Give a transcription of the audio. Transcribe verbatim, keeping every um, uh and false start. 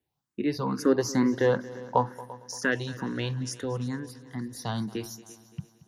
It is also the center of study for many historians and scientists.